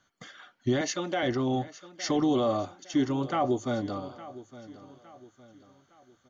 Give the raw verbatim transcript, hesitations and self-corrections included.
原声带中收录了剧中大部分的